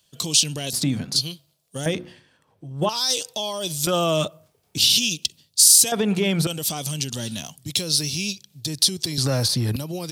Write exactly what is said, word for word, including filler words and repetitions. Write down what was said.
coaching Brad Stevens, mm-hmm. right? Why are the Heat seven games under five hundred right now? Because the Heat did two things last year. Number one,